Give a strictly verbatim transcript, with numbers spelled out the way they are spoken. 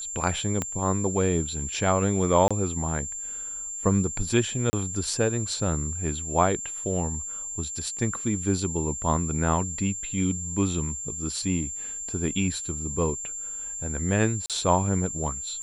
splashing upon the waves and shouting with all his might. From the position of the setting sun, his white form was distinctly visible upon the now deep-hued bosom of the sea to the east of the boat, and the men saw him at once.